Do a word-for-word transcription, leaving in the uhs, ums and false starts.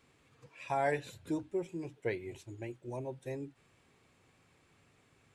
Hire two personal trainers and make one of them